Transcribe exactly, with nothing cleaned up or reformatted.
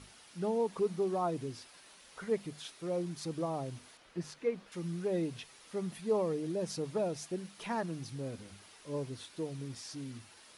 nor could the riders, crickets thrown sublime, escape from rage, from fury less averse than cannons murder o'er the stormy sea.